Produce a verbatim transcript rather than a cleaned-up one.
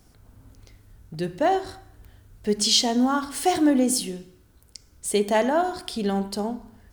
De peur, Petit Chat Noir ferme les yeux. C'est alors qu'il entend